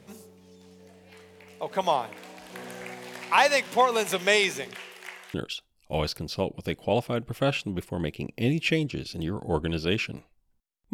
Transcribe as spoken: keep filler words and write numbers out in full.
Oh, come on. I think Portland's amazing. Always consult with a qualified professional before making any changes in your organization.